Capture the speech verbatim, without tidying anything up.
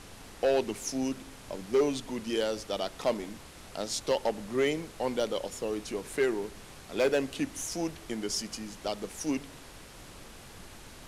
all the food of those good years that are coming, and store up grain under the authority of Pharaoh, and let them keep food in the cities, that the food